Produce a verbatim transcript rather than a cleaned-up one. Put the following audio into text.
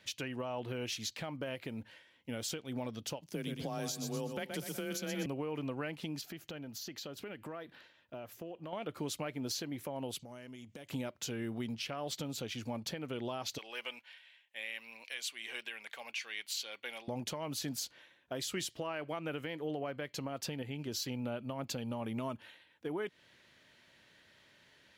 derailed her. She's come back and, you know, certainly one of the top thirty, thirty players in the world. Back, back to thirteen in the world in the rankings, fifteen and six. So it's been a great uh, fortnight. Of course, making the semi-finals, Miami backing up to win Charleston. So she's won ten of her last eleven. Um, as we heard there in the commentary, it's uh, been a long time since a Swiss player won that event, all the way back to Martina Hingis in uh, nineteen ninety-nine. There were